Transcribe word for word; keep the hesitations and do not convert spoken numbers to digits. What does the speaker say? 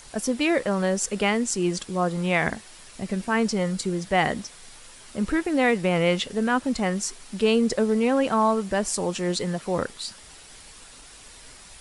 A severe illness again seized Laudonnière, and confined him to his bed. Improving their advantage, the malcontents gained over nearly all the best soldiers in the fort.